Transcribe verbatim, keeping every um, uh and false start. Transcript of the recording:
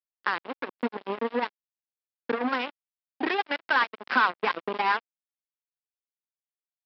อ่านหนังสือพิมพ์วันนี้เรื่องรู้ไหมเรื่องนั้นกลายเป็นข่าวใหญ่ไปแล้ว